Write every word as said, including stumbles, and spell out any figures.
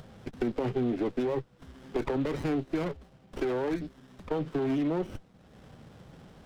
distintas iniciativas de convergencia que hoy confluimos